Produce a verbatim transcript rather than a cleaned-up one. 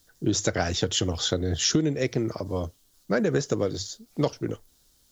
Österreich hat schon noch seine schönen Ecken, aber nein, der Westerwald ist noch schöner.